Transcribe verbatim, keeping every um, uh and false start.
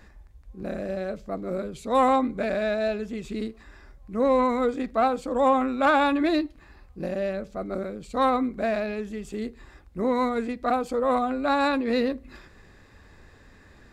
Les fameuses sont belles ici, nous y passerons la nuit. Les fameuses sont belles ici, nous y passerons la nuit.